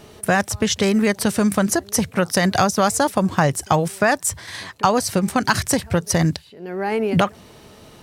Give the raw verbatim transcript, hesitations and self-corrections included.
Abwärts bestehen wir zu fünfundsiebzig Prozent aus Wasser, vom Hals aufwärts aus fünfundachtzig Prozent.